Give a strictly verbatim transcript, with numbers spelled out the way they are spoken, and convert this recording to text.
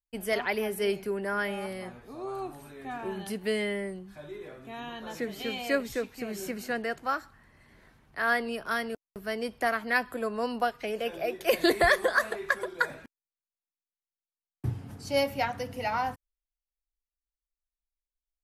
يتزل عليها زيتونايه وجبن. شوف شوف شوف شوف شوف شوف شلون يطبخ. اني اني وفانيتا راح ناكله من بقي لك اكل. شيف يعطيك العافيه.